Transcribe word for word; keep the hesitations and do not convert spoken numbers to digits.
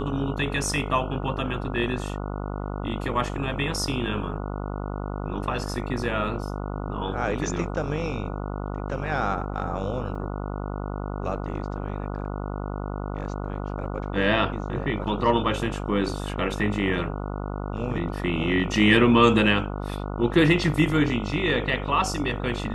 todo mundo tem que aceitar o comportamento deles. E que eu acho que não é bem assim, né, mano? Não faz o que você quiser. Não, ah, eles têm também. Tem também a, a ONU do lado deles também, né, cara? Essa também, os caras podem fazer é, o que quiser, enfim, controlam bastante coisas. Os caras têm dinheiro. Muito, enfim, muito. E dinheiro manda, né? O que a gente vive hoje em dia é que a classe mercantil,